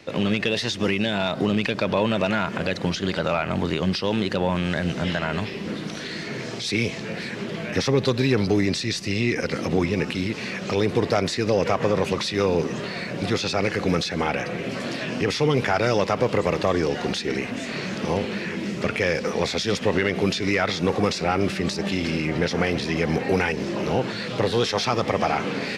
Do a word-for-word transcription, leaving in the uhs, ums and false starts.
Una mica deixa esbrinar una mica cap a on ha d'anar aquest concili català, no? Vull dir, on som i cap a on hem d'anar, no? Sí. Jo sobretot diria, vull insistir avui aquí en la importància de l'etapa de reflexió diocesana que comencem ara. I som encara a l'etapa preparatòria del concili, no? Perquè les sessions pròpiament conciliars no començaran fins d'aquí més o menys, diguem, un any, no? Però tot això s'ha de preparar.